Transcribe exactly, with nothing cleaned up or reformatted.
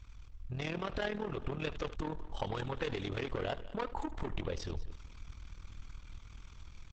নিৰ্মাতাই মোৰ নতুন লেপটপটো সময়মতে ডেলিভাৰী কৰাত মই খুব ফূৰ্তি পাইছোঁ।